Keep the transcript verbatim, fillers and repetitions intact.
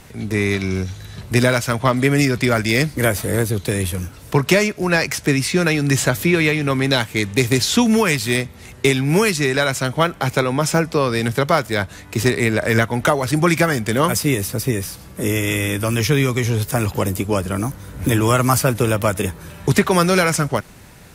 del, del Ala San Juan. Bienvenido, Tibaldi, ¿eh? Gracias, gracias a ustedes, John. Porque hay una expedición, hay un desafío y hay un homenaje desde su muelle, el muelle del Ala San Juan, hasta lo más alto de nuestra patria, que es el, el, el Aconcagua, simbólicamente, ¿no? Así es, así es. Eh, donde yo digo que ellos están los cuarenta y cuatro, ¿no? En el lugar más alto de la patria. ¿Usted comandó el Ala San Juan?